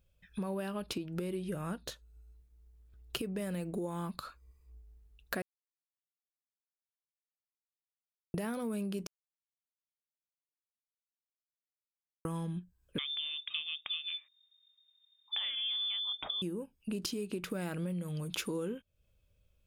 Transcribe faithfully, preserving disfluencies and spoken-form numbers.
ma weko tic bedo yot ki bene gwok dano weng gitye rom gitye ki twero me nongo col.